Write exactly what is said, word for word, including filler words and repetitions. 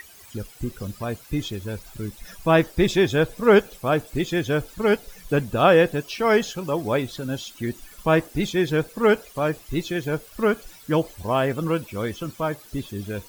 You pick on five pieces of fruit, five pieces of fruit, five pieces of fruit, the diet of choice for the wise and astute. Five pieces of fruit, five pieces of fruit, you'll thrive and rejoice on five pieces of